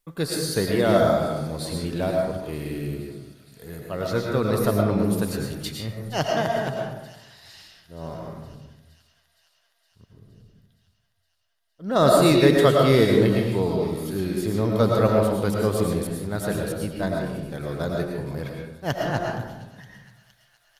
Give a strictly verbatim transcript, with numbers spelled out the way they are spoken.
Creo que sería como similar porque, eh, para serte honesta, no me gusta el ceviche. No. No, sí, de hecho aquí en México, si, si no encontramos un pescado sin espinas, se las quitan y te lo dan de comer.